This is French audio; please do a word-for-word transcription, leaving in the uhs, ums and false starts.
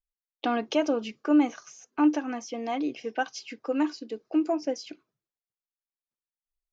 Dans le cadre du commerce international, il fait partie du commerce de compensation.